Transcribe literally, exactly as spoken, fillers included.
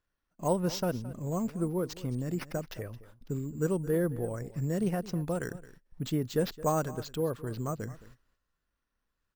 All of a sudden, along through the woods came Nettie Stubtail, the little bear boy, and Nettie had some butter, which he had just bought at the store for his mother.